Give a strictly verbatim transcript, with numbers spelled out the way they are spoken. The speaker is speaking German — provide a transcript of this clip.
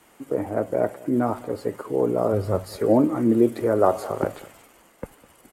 Sie beherbergten nach der Säkularisation ein Militärlazarett.